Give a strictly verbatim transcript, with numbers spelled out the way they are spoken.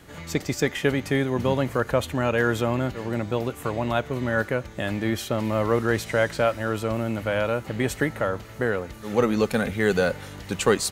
sixty-six Chevy two that we're building for a customer out of Arizona. We're going to build it for One Lap of America and do some uh, road race tracks out in Arizona and Nevada. It'd be a street car, barely. What are we looking at here that Detroit